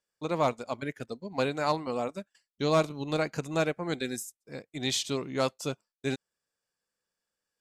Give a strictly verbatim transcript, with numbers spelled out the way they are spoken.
vardı Amerika'da bu. Marine almıyorlardı. Diyorlardı bunlara kadınlar yapamıyor deniz e, inişli yatı